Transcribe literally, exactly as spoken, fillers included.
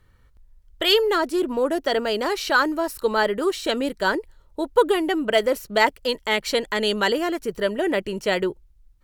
ప్రేమ్ నాజీర్ మూడో తరమైన షానవాస్ కుమారుడు Shameer Khan, Uppukandam brothers back in action అనే మలయాళ చిత్రంలో నటించాడు.